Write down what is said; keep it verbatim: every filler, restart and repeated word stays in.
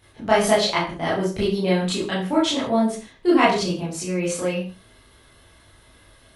By such epithet was Piggy known to unfortunate ones who had to take him seriously.